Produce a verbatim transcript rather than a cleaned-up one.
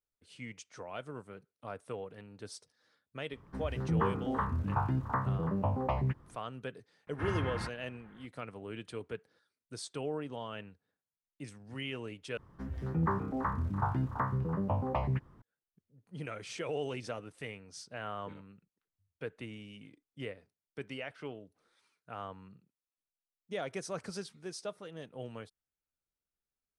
huge driver of it, I thought, and just made it quite enjoyable and, and um, fun. But it really was, and you kind of alluded to it, but the storyline is really just, you know, show all these other things. Um, yeah. But the, yeah, but the actual, um, yeah, I guess like, cause there's, there's stuff in it almost